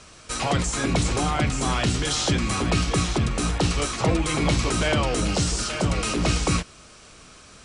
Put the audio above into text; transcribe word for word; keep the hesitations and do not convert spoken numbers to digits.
Hearts entwined, my mission, the tolling of the bells.